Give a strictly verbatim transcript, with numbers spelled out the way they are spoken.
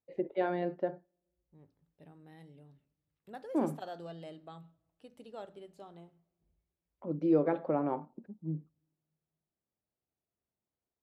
effettivamente. Mm, però meglio. Ma dove sei Mm. stata tu all'Elba? Che ti ricordi le zone? Oddio, calcola no.